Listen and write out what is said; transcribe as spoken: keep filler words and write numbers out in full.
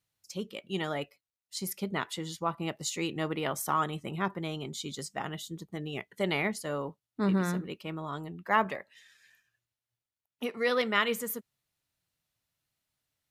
taken, you know, like she's kidnapped. She was just walking up the street. Nobody else saw anything happening and she just vanished into thin air. Thin air so maybe mm-hmm. somebody came along and grabbed her. It really, Maddie's disappearance.